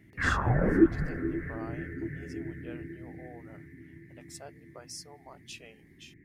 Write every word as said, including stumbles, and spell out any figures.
Fidgetingly by, uneasy with their new owner, and excited by so much change.